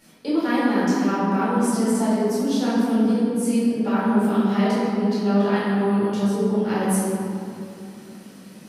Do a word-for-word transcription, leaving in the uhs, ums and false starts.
Im Rheinland haben Bahnhofstester den Zustand von jedem zehnten Bahnhof am Haltepunkt laut einer neuen Untersuchung als